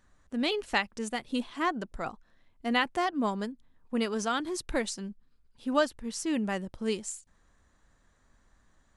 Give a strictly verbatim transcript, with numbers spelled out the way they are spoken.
The main fact is that he had the pearl, and at that moment, when it was on his person, he was pursued by the police.